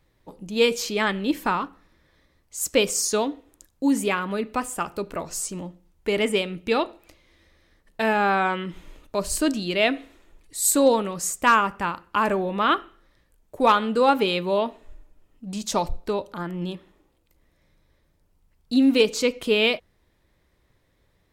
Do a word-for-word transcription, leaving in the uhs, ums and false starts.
dieci anni fa, spesso usiamo il passato prossimo. Per esempio, eh, posso dire sono stata a Roma quando avevo diciotto anni, invece che